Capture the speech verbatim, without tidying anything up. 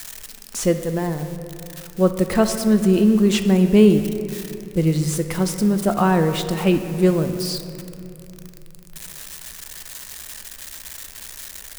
Said the man, "What the custom of the English may be, but it is the custom of the Irish to hate villains."